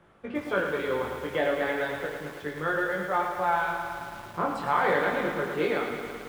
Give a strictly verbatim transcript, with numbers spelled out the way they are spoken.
The Kickstarter video was the Ghetto Gangland Christmas Tree Murder Improv class. I'm tired, I need a per diem.